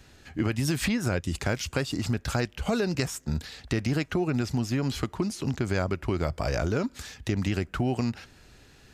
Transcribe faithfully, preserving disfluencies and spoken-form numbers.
Über diese Vielseitigkeit spreche ich mit drei tollen Gästen, der Direktorin des Museums für Kunst und Gewerbe Tulga Bayerle, dem Direktoren